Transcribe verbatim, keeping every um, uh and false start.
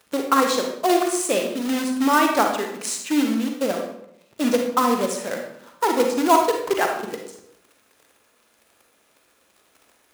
though I shall always say he nursed my daughter extremely ill, and if I was her, I would not have put up with it.